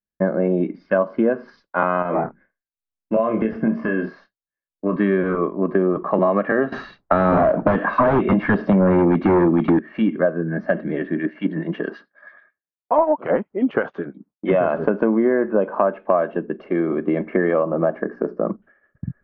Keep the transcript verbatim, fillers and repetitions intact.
Celsius. Um, wow. Long distances we'll do we'll do kilometers, uh, but height, interestingly, we do we do feet rather than centimeters. We do feet and inches. Oh, okay, interesting. Yeah, Interesting. So it's a weird like hodgepodge of the two, the imperial and the metric system.